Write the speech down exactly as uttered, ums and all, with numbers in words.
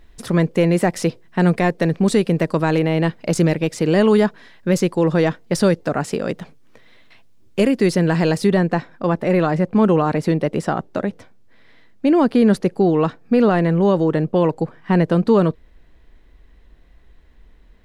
Instrumenttien lisäksi hän on käyttänyt musiikintekovälineinä esimerkiksi leluja, vesikulhoja ja soittorasioita. Erityisen lähellä sydäntä ovat erilaiset modulaarisyntetisaattorit. Minua kiinnosti kuulla, millainen luovuuden polku hänet on tuonut